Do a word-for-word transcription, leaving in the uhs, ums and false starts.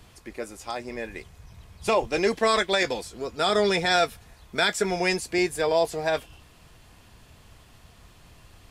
It's because it's high humidity. So the new product labels will not only have maximum wind speeds, they'll also have